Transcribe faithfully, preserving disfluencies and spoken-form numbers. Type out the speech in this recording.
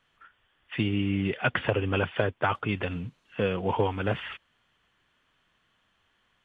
في أكثر الملفات تعقيدا وهو ملف